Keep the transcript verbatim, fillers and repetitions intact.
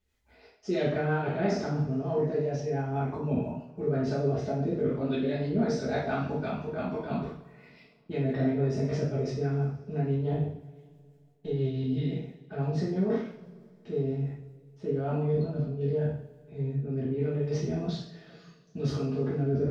Sí, acá acá es campo, ¿no? Ahorita ya se ha como urbanizado bastante, pero cuando yo era niño eso era campo, campo, campo, campo. Y en el camino decían que se aparecía una niña y a un señor que se llevaba muy bien con la familia, eh, don Hermiro le decíamos, nos contó que una vez